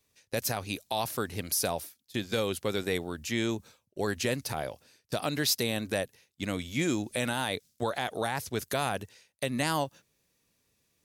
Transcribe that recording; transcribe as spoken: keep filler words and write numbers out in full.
That's how he offered himself to those, whether they were Jew or Gentile, to understand that, you know, you and I were at wrath with God, and now